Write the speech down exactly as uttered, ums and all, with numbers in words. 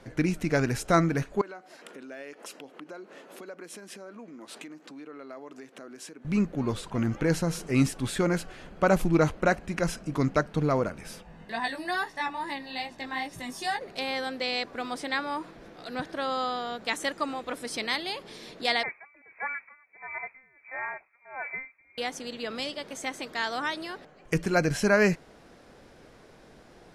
Características del stand de la escuela en la Expo Hospital fue la presencia de alumnos, quienes tuvieron la labor de establecer vínculos con empresas e instituciones para futuras prácticas y contactos laborales. Los alumnos estamos en el tema de extensión, eh, donde promocionamos nuestro quehacer como profesionales y a la civil biomédica que se hace cada dos años. Esta es la tercera vez